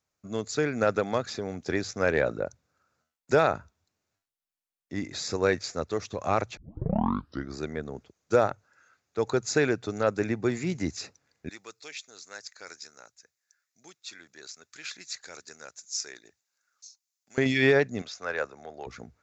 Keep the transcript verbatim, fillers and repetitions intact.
одну цель надо максимум три снаряда. Да. И ссылаетесь на то, что Арчер их за минуту. Да. Только цель эту надо либо видеть, либо точно знать координаты. Будьте любезны, пришлите координаты цели. Мы ее и одним снарядом уложим.